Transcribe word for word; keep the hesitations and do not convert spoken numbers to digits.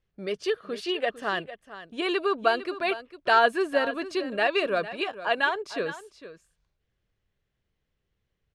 مےٚ چھ خوشی گژھان ییٚلہ بہٕ بنٛکہٕ پیٹھٕ تازٕ ضربہ چہ نوِ رۄپیہ انان چھُس۔